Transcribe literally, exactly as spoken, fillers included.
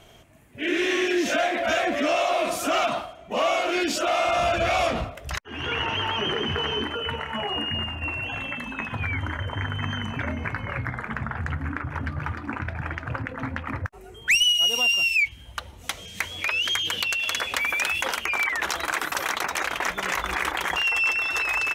İşek Pekros'a barışlara! Hadi başkan.